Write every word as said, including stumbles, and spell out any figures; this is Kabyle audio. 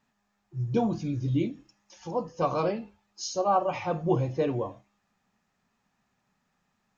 Ddaw tmedli, teffeɣ-d teɣri tesraṛaḥ abbuh a tarwa.